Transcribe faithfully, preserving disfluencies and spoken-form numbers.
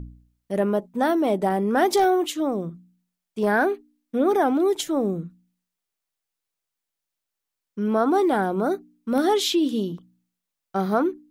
રમતના મેદાનમાં જાઉં છું. ત્યાં હું રમું છું. મમ નામ મહર્ષિ. અહમ